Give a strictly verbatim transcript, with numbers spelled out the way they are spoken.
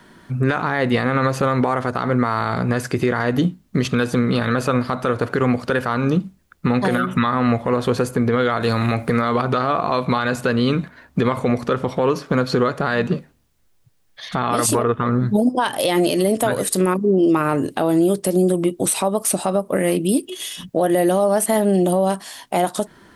لا عادي، يعني انا مثلا بعرف اتعامل مع ناس كتير عادي، مش لازم يعني مثلا حتى لو تفكيرهم مختلف عني ممكن اقف ايوه. معاهم وخلاص واسيستم دماغي عليهم. ممكن انا بعدها اقف مع ناس تانيين دماغهم مختلفة خالص في نفس الوقت عادي، هعرف ماشي. برضه اتعامل هما يعني اللي انت معاهم. وقفت معاهم مع الاولانيين والتانيين دول بيبقوا صحابك صحابك قريبين، ولا اللي هو مثلا اللي هو علاقات